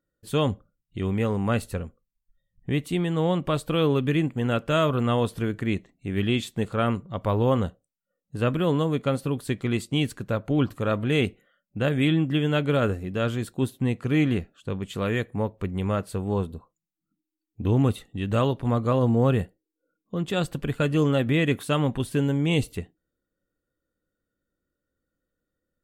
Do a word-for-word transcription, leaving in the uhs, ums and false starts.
отцом и умелым мастером. Ведь именно он построил лабиринт Минотавра на острове Крит и величественный храм Аполлона, изобрел новые конструкции колесниц, катапульт, кораблей, да вилен для винограда и даже искусственные крылья, чтобы человек мог подниматься в воздух. Думать, Дедалу помогало море. Он часто приходил на берег в самом пустынном месте,